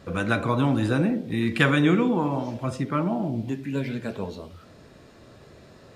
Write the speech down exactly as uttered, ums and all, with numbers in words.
Bah, de l'accordéon des années. Et Cavagnolo, principalement? Depuis l'âge de quatorze ans.